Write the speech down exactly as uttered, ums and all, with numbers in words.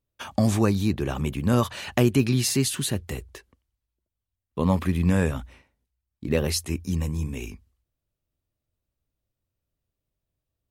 envoyé de l'armée du Nord, a été glissé sous sa tête. Pendant plus d'une heure, il est resté inanimé.